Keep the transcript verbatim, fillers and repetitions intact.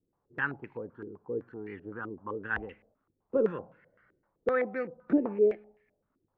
Канти, който, който е живял в България. Първо, той е бил първият